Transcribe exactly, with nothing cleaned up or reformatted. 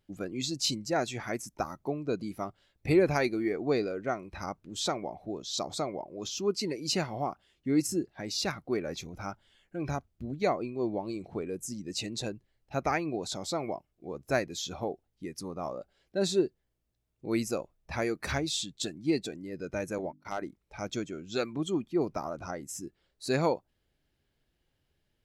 部分，于是请假去孩子打工的地方陪了他一个月，为了让他不上网或少上网，我说尽了一切好话，有一次还下跪来求他，让他不要因为网瘾毁了自己的前程。他答应我少上网，我在的时候也做到了，但是我一走，他又开始整夜整夜的待在网咖里，他舅舅忍不住又打了他一次，随后